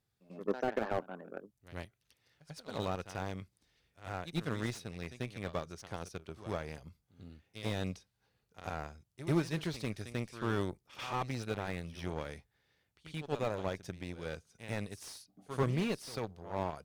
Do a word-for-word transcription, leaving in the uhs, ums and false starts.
It's not going to help anybody. Right. I spent a lot of time, uh, even recently, thinking about this concept of who I am. Mm. And uh, it was interesting to think through hobbies that I enjoy, people that I like to be with. And it's for me, it's so broad.